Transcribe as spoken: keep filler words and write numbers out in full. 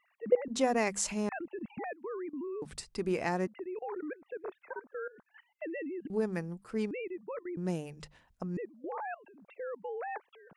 Jedak's hands and head were removed to be added to the ornaments of his turban, and then his women cremated what remained amid wild and terrible laughter.